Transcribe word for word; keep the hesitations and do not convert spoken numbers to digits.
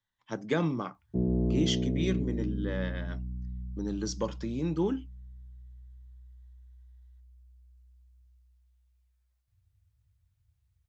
هتجمّع جيش كبير من ال من الإسبرطيين دول